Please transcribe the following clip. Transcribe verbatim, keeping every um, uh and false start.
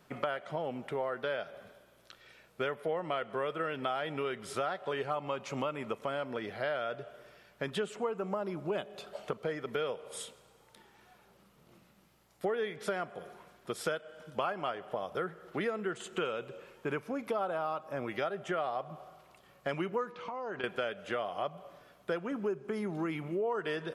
back home to our dad. Therefore, my brother and I knew exactly how much money the family had and just where the money went to pay the bills. For example, the set by my father, we understood that if we got out and we got a job and we worked hard at that job, that we would be rewarded